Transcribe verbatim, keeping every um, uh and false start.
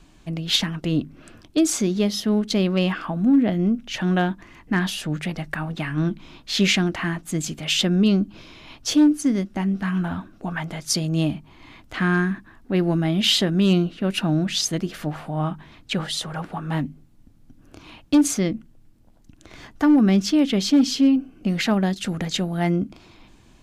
远离上帝。因此耶稣这一位好牧人成了那赎罪的羔羊，牺牲他自己的生命，亲自担当了我们的罪孽。他为我们舍命，又从死里复活，救赎了我们。因此当我们借着信心领受了主的救恩，